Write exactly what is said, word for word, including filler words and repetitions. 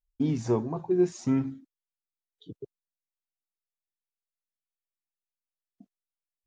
Isso, alguma coisa assim. Que